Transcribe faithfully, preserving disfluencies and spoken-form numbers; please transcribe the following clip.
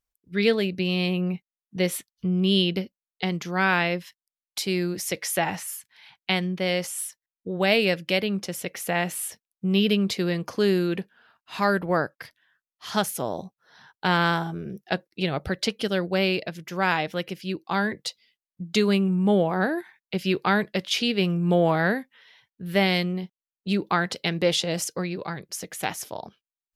really being this need and drive to success, and this way of getting to success needing to include hard work, hustle, um, a, you know, a particular way of drive. Like if you aren't doing more, if you aren't achieving more, then you aren't ambitious or you aren't successful.